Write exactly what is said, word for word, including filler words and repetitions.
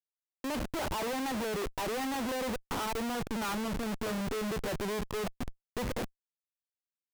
next Ariyana glory Ariyana glory almost nominations లో ఉంటుంది ప్రతి వీక్ కూడా